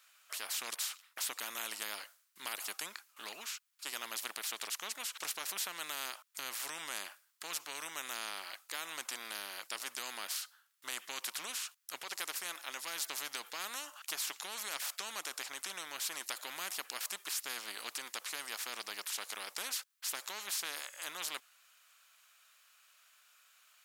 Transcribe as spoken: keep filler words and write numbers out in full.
πια shorts στο κανάλι για marketing λόγους και για να μας βρει περισσότερος κόσμος. Προσπαθούσαμε να βρούμε πώς μπορούμε να κάνουμε την, τα βίντεό μας με υπότιτλους, οπότε κατευθείαν ανεβάζεις το βίντεο πάνω και σου κόβει αυτόματα η τεχνητή νοημοσύνη τα κομμάτια που αυτή πιστεύει ότι είναι τα πιο ενδιαφέροντα για τους ακροατές, στα κόβει σε ενός λεπτού.